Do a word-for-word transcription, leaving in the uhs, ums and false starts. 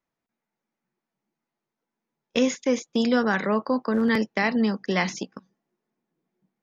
Es de estilo barroco con un altar neoclásico.